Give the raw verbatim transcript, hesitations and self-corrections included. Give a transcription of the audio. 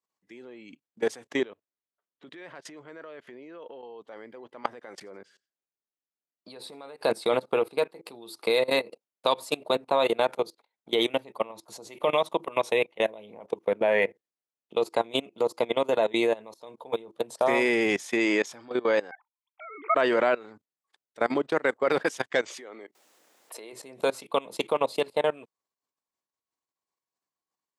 estilo y de ese estilo. ¿Tú tienes así un género definido o también te gusta más de canciones? Yo soy más de canciones, pero fíjate que busqué top cincuenta vallenatos y hay una que conozco. O sea, sí conozco, pero no sabía que era vallenato. Pues la de los, cami- los caminos de la vida no son como yo pensaba. Sí, sí, esa es muy buena. Para llorar. Trae muchos recuerdos de esas canciones. Sí, sí, entonces sí, cono- sí conocí el género.